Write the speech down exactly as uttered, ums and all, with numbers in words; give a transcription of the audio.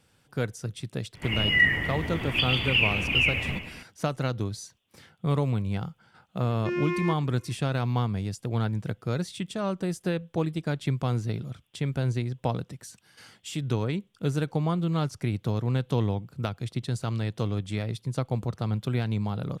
cărți să citești când ai timp. Caută-l pe Franz de Waals, că s-a, s-a tradus în România. Uh, Ultima îmbrățișare a mamei este una dintre cărți și cealaltă este Politica cimpanzeilor, Chimpanzee Politics. Și doi, îți recomand un alt scriitor, un etolog, dacă știi ce înseamnă etologia, e știința comportamentului animalelor.